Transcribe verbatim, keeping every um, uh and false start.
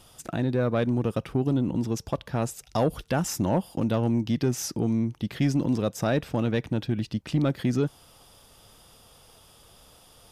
eine der beiden Moderatorinnen unseres Podcasts Auch das noch. Und darum geht es um die Krisen unserer Zeit. Vorneweg natürlich die Klimakrise.